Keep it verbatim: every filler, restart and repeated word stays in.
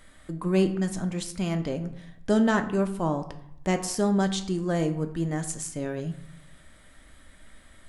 A great misunderstanding, though not your fault, that so much delay would be necessary.